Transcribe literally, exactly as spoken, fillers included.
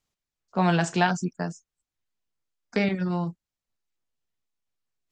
como las clásicas. Pero